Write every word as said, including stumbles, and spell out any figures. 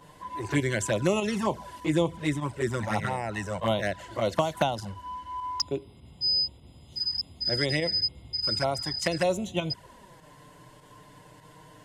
including ourselves. No, no, leave them up. Leave them up, leave them up, leave them up. Aha, leave them up. Right, yeah. Right. five thousand. Good. Everyone here? Fantastic. ten thousand? Young.